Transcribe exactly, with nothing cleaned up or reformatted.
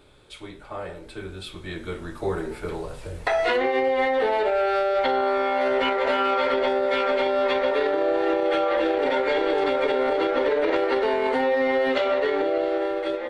Sweet high end too. This would be a good recording fiddle, I think.